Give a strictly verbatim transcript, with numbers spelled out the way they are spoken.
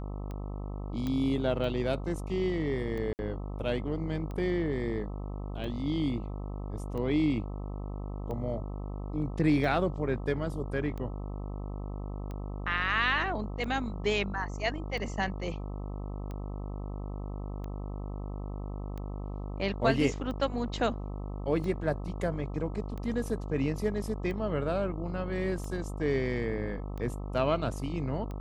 Y la realidad es que traigo en mente allí, estoy como intrigado por el tema esotérico. Ah, un tema demasiado interesante, el cual Oye, disfruto mucho. oye, platícame, creo que tú tienes experiencia en ese tema, ¿verdad? Alguna vez, este, estaban así, ¿no?